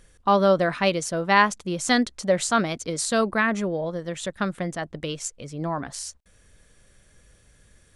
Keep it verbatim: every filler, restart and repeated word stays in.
Although their height is so vast, the ascent to their summits is so gradual that their circumference at the base is enormous.